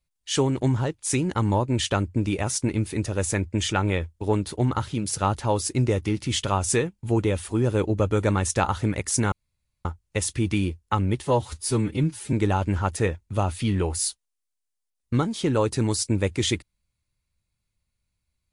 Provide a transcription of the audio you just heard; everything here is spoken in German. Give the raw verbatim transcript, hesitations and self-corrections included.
Schon um halb zehn am Morgen standen die ersten Impfinteressenten Schlange, rund um Achims Rathaus in der Dilthey-Straße, wo der frühere Oberbürgermeister Achim Exner, S P D, am Mittwoch zum Impfen geladen hatte, war viel los. Manche Leute mussten weggeschickt